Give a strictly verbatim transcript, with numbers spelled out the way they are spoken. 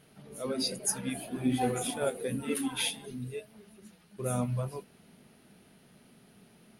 abashyitsi bifurije abashakanye bishimye kuramba no